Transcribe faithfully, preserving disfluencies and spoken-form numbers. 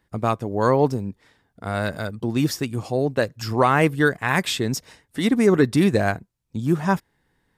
about the world and uh, uh, beliefs that you hold that drive your actions, for you to be able to do that, you have